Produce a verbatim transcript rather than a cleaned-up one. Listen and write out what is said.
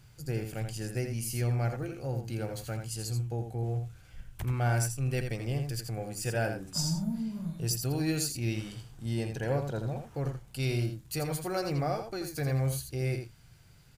de franquicias de D C o Marvel, o digamos franquicias un poco más independientes como Visceral Studios y, y entre otras, ¿no? Porque si vamos por lo animado, pues tenemos eh,